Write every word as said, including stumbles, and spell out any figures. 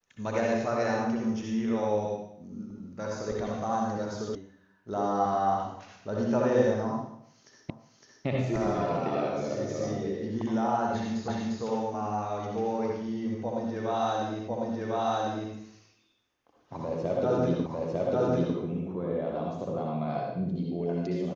magari fare anche un giro mh, verso le campagne, verso la, la vita vera, no? Eh sì, Uh, sì, sì, i villaggi, insomma, insomma, i borghi un po' medievali, un po' medievali. vabbè certo, Dal poi, vi- vabbè, certo, poi dal vi- comunque ad Amsterdam eh, i olandesi